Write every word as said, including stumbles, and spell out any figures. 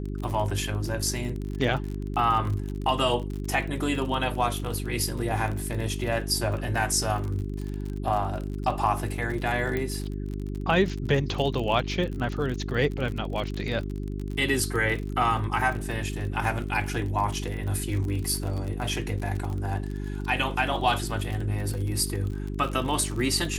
of all the shows I've seen. Yeah. Um, although technically the one I've watched most recently I haven't finished yet. So, and that's um, uh, Apothecary Diaries. I've been told to watch it, and I've heard it's great, but I've not watched it yet. It is great. Um, I haven't finished it. I haven't actually watched it in a few weeks, though. I, I should get back on that. I don't. I don't watch as much anime as I used to. But the most recent